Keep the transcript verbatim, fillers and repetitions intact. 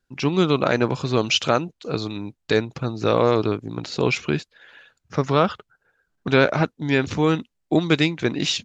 im Dschungel und eine Woche so am Strand, also in Denpasar oder wie man das ausspricht, verbracht. Und er hat mir empfohlen, unbedingt, wenn ich